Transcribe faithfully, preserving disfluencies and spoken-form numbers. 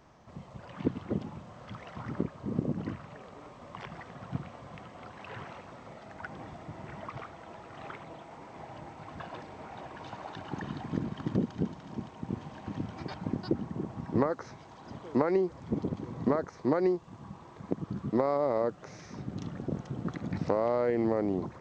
Max, money, Max, money, Max, fine money.